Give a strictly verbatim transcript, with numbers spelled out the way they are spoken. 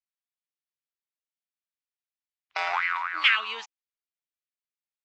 Now you